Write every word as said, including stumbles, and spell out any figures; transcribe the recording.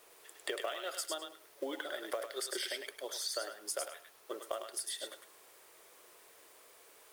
Der Weihnachtsmann holte ein weiteres Geschenk aus seinem Sack und wandte sich an